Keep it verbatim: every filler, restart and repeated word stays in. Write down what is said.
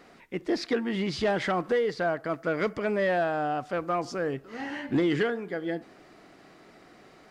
Et est-ce que le musicien chantait, ça, quand il reprenait à faire danser les jeunes qui viennent?